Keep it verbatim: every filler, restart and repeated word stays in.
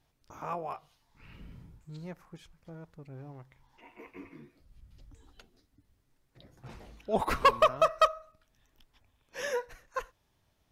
Ała! Nie wchodź na klawiaturę, ziomek. O kurwa!